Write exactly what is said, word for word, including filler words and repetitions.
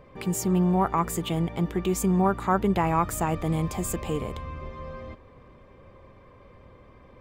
consuming more oxygen and producing more carbon dioxide than anticipated.